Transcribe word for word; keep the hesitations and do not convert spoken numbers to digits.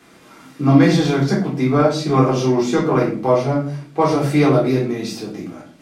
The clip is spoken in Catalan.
Només és executiva si la resolució que la imposa posa fi a la via administrativa.